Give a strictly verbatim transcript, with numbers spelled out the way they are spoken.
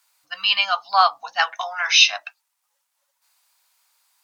The meaning of love without ownership.